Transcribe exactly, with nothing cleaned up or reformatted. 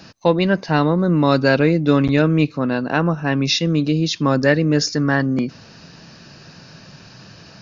خب اینو تمام مادرای دنیا میکنن، اما همیشه میگه هیچ مادری مثل من نیست.